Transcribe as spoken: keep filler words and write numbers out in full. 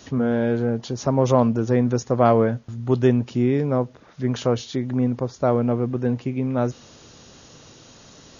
że, czy samorządy zainwestowały w budynki, no w większości gmin powstały nowe budynki gimnazjum.